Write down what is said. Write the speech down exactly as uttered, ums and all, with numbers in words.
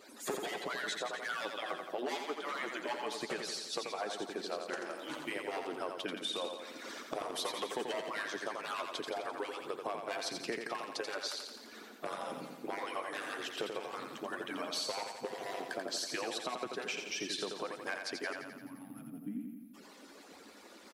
football players coming out. Uh, along with doing it, the goal was to get some of the high school kids out there to be involved and help too. So um, some of the football players are coming out to kind of run the punt, pass, and kick contest. Um, one of my girls took on, we're going to do a softball kind of skills competition. She's still putting that together.